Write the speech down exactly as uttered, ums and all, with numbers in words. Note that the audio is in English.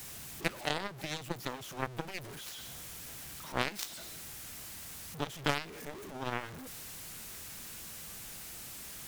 It all deals with those who are believers. Christ, those who die, were